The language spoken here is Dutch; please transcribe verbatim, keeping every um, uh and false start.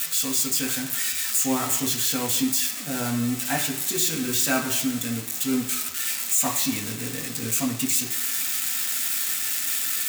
zoals ze dat zeggen, voor, voor zichzelf ziet. Um, eigenlijk tussen de establishment en de Trump-fractie en de, de, de, de fanatiekste